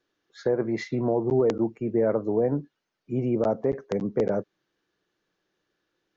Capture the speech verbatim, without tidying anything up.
Zer bizimodu eduki behar duen hiri batek tenperatura